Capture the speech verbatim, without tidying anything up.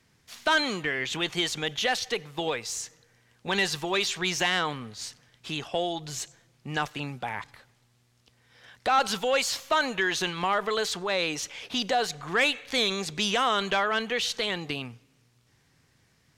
thunders with his majestic voice. When his voice resounds, he holds nothing back. God's voice thunders in marvelous ways. He does great things beyond our understanding.